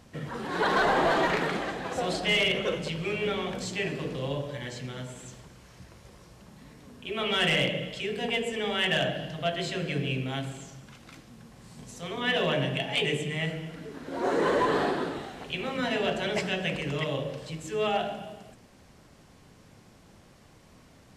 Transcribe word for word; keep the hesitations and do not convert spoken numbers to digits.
そして自分のしていることを話します。今まできゅうかげつの間、戸畑商業にいます。その間は長いですね。今までは楽しかったけど、実は